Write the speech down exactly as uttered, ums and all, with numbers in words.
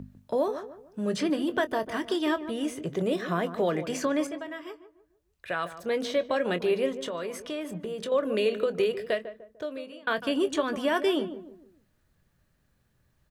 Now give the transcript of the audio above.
ओह, मुझे नहीं पता था कि यह पीस इतने हाई क्वालिटी सोने से बना है। क्राफ्ट्समैनशिप और मटेरियल चॉइस के इस बेजोड़ मेल को देखकर तो मेरी आंखें ही चौंधिया गईं।